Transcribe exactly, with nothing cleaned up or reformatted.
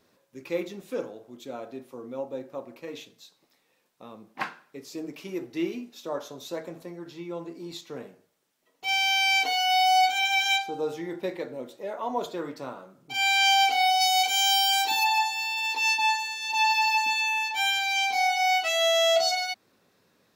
The Cajun Fiddle, which I did for Mel Bay Publications. Um, it's in the key of D, starts on second finger G on the E string. So those are your pickup notes, almost every time.